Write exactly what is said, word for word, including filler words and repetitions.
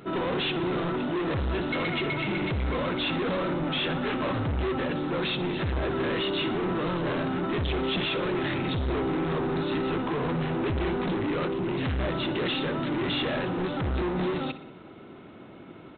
باشونم یه مثل ساکتی قاچیار موشن آه که دستاش نیست ازش چی بمانم یه چوب چشای خیش دونا موسی تو گم بگه پویات نیست هرچی گشتم توی شهر مثل تو نیست